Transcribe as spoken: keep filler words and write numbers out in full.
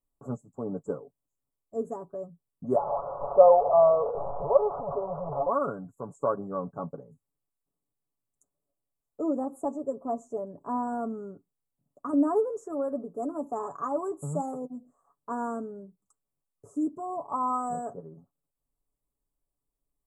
between the two. Exactly. Yeah. So, uh, what are some things you've learned from starting your own company? Ooh, that's such a good question. Um, I'm not even sure where to begin with that. I would mm-hmm. say um, people are